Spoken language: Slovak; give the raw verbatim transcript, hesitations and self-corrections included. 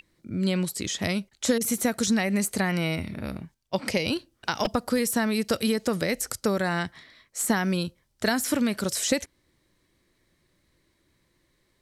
nemusíš, hej. Čo je síce akože na jednej strane uh, OK a opakuje sa mi, je to, je to vec, ktorá sa mi transformuje kroz všetky